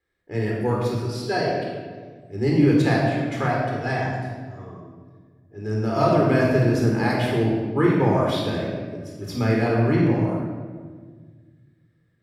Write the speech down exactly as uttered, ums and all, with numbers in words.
and it works as a stake, and then you attach your trap to that. Um, and then the other method is an actual rebar stake. It's, it's made out of rebar.